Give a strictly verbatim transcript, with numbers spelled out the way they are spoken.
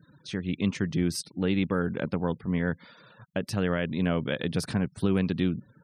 This year he introduced Lady Bird at the world premiere at Telluride. You know, it just kind of flew in to do